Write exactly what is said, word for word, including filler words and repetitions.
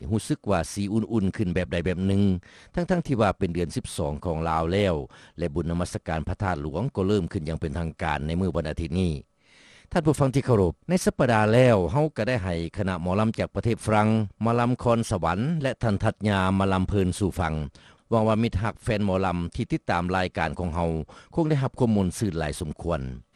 รู้สึกว่าสีอุ่นๆขึ้นแบบใดแบบหนึ่งทั้งๆที่ว่าเป็นเดือนสิบสองของลาวแล้วและบุญนมัสการพระธาตุหลวงก็เริ่มขึ้นอย่างเป็นทางการในมื้อวันอาทิตย์นี้ท่านผู้ฟังที่เคารพในสัปดาห์แล้วเฮาก็ได้ให้คณะหมอลำจากประเทศฝรั่งมาลำคอนสวรรค์และท่านทัดญามาลำเพลินสู่ฟังหวังว่ามิตรฮักแฟนหมอลำที่ติดตามรายการของเฮาคงได้รับข้อมูลสื่อหลายสมควร